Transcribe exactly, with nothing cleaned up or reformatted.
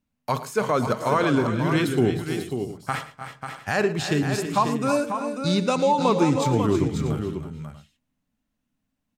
Aksi halde ailelerin yüreği soğuk. Her bir şeyimiz tamdı, idam olmadığı için oluyordu bunlar.